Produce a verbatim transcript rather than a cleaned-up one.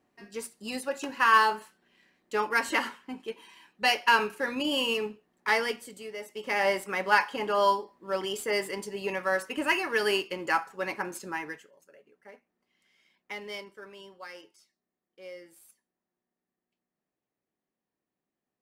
just use what you have. Don't rush out. But um, for me, I like to do this because my black candle releases into the universe, because I get really in depth when it comes to my rituals that I do, okay? And then for me, white is